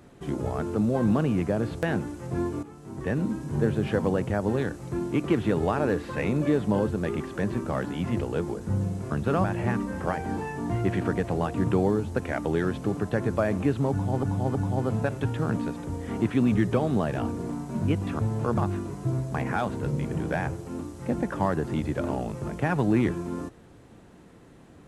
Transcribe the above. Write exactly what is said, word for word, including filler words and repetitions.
you want, the more money you got to spend. Then there's a Chevrolet Cavalier. It gives you a lot of the same gizmos that make expensive cars easy to live with. Earns it all at half the price. If you forget to lock your doors, the Cavalier is still protected by a gizmo called the, called the, called the theft deterrent system. If you leave your dome light on, it turns for a month. My house doesn't even do that. Get the car that's easy to own, a Cavalier.